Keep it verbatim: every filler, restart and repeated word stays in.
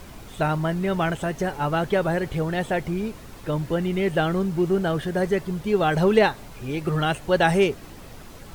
सामान्य माणसाच्या आवाक्याबाहेर ठेवण्यासाठी कंपनीने जाणून बुजून औषधाच्या किमती वाढवल्या हे घृणास्पद आहे.